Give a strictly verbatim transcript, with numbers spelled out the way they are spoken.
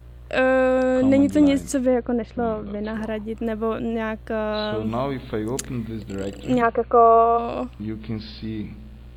Uh, není to nic, co by jako nešlo no, vynahradit, nebo nějak... Uh, so now if I open this directory, nějak jako... You can see